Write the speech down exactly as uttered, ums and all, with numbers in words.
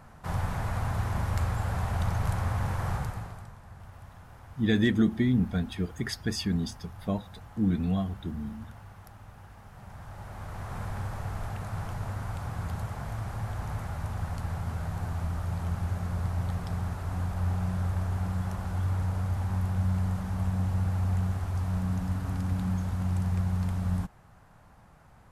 Il a développé une peinture expressionniste forte où le noir domine.